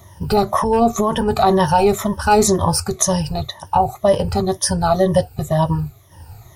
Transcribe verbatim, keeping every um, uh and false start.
Der Chor wurde mit einer Reihe von Preisen ausgezeichnet, auch bei internationalen Wettbewerben.